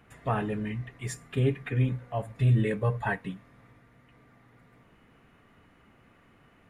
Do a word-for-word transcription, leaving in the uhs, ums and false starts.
Parliament is Kate Green of the Labour Party.